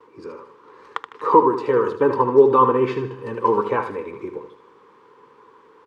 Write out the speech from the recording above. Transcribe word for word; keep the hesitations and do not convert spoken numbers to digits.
He's a Cobra terrorist bent on world domination and over-caffeinating people.